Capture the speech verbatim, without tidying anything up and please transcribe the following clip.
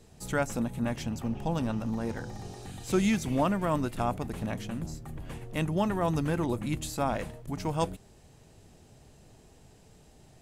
stress on the connections when pulling on them later. So use one around the top of the connections and one around the middle of each side, which will help